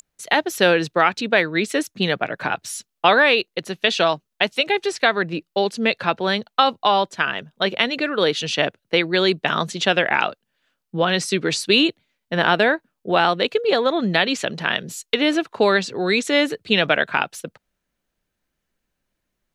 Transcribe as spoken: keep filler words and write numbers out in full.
This episode is brought to you by Reese's Peanut Butter Cups. All right, it's official. I think I've discovered the ultimate coupling of all time. Like any good relationship, they really balance each other out. One is super sweet, and the other, well, they can be a little nutty sometimes. It is, of course, Reese's Peanut Butter Cups. The